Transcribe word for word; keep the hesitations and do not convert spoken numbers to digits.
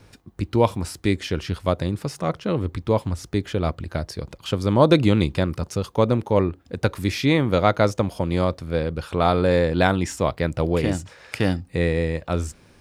פיתוח מספיק של שכבת האינפרסטרקצ'ר, ופיתוח מספיק של האפליקציות. עכשיו, זה מאוד הגיוני, כן? אתה צריך קודם כל את הכבישים, ורק אז את המכוניות, ובכלל לאן לנסוע, כן? את ה-Waze. כן, כן. אז